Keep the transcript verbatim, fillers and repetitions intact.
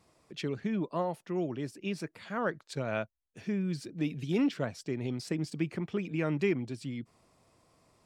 who, after all, is is a character whose the, the interest in him seems to be completely undimmed, as you